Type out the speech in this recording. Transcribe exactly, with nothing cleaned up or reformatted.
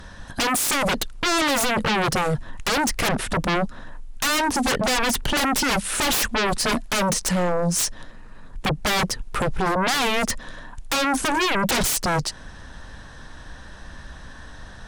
and see that all is in order and comfortable, and that there is plenty of fresh water and towels, the bed properly made, and the room dusted.